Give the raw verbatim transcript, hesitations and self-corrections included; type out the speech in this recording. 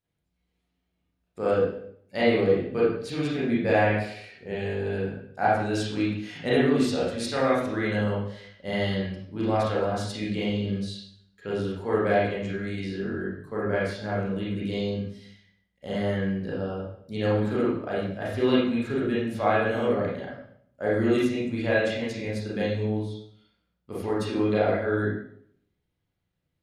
But anyway, but Tua's going to be back uh, after this week, and it really sucks. We start off three and oh, and we lost our last two games because of quarterback injuries or quarterbacks having to leave the game. And, uh, you know, we could have, I, I feel like we could have been five and oh right now. I really think we had a chance against the Bengals before Tua got hurt.